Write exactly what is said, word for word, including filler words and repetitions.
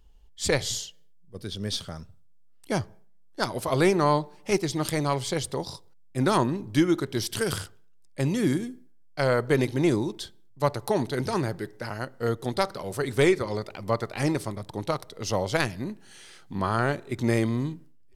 Zes. Wat is er misgegaan? Ja. ja, of alleen al, hey, het is nog geen half zes toch? En dan duw ik het dus terug. En nu uh, ben ik benieuwd wat er komt. En dan heb ik daar uh, contact over. Ik weet al het, wat het einde van dat contact zal zijn. Maar ik neem